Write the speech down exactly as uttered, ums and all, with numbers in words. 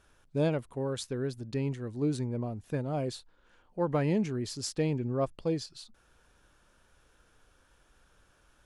Then, of course, there is the danger of losing them on thin ice or by injury sustained in rough places.